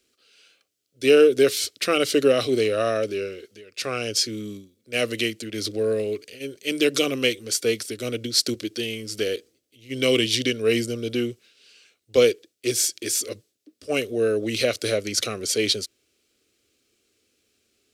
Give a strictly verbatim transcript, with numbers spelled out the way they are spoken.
they're they're f- trying to figure out who they are. They're they're trying to navigate through this world, and, and they're gonna make mistakes. They're gonna do stupid things that you know that you didn't raise them to do. But it's it's a point where we have to have these conversations.